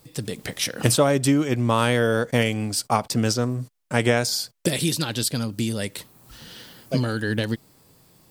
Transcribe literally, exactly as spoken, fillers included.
the big picture. And so I do admire Aang's optimism, I guess. That he's not just going to be like, like murdered every...